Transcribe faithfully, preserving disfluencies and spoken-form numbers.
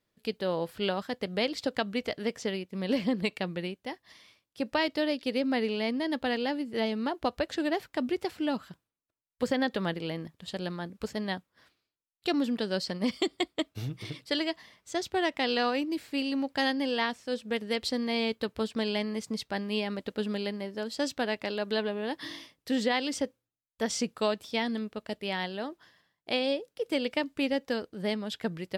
και το Φλόχα τεμπέλη στο Καμπρίτα, δεν ξέρω γιατί με λέγανε Καμπρίτα, και πάει τώρα η κυρία Μαριλένα να παραλάβει δραϊμά που απ' έξω γράφει Καμπρίτα Φλόχα. Πουθενά το Μαριλένα, το Σαλαμάνο, πουθενά. Και όμως μου το δώσανε. Σου έλεγα, σας παρακαλώ, είναι οι φίλοι μου, κάνανε λάθος, μπερδέψανε το πώς με λένε στην Ισπανία με το πώς με λένε εδώ. Σας παρακαλώ, μπλα μπλα μπλα. Τους ζάλισα τα σηκώτια, να μην πω κάτι άλλο. Ε, και τελικά πήρα το Δέμος Καμπρίτα